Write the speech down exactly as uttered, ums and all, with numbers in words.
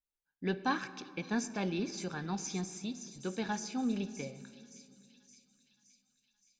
Le parc est installé sur un ancien site d'opérations militaires.